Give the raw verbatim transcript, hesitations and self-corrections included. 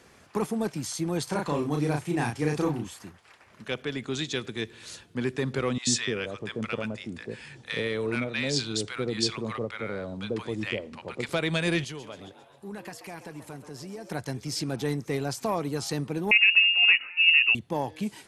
Profumatissimo e stracolmo di raffinati retrogusti. Capelli così, certo che me le tempero ogni sì, sera con temperamatite. È un, un arnese, spero di esserlo ancora per, per un bel po' di tempo, tempo per far rimanere giovani. Una cascata di fantasia tra tantissima gente e la storia, sempre nuova. I pochi